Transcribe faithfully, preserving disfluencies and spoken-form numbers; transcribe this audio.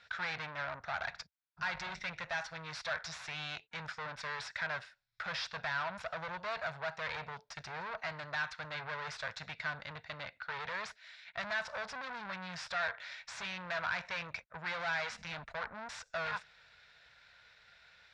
creating their own product. I do think that that's when you start to see influencers kind of push the bounds a little bit of what they're able to do. And then that's when they really start to become independent creators. And that's ultimately when you start seeing them, I think, realize the importance of